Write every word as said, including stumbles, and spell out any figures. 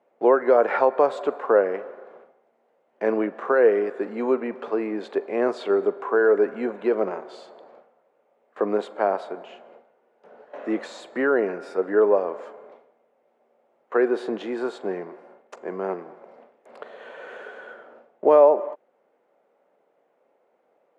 Lord God, help us to pray, and we pray that you would be pleased to answer the prayer that you've given us from this passage, the experience of your love. Pray this in Jesus' name. Amen. Well,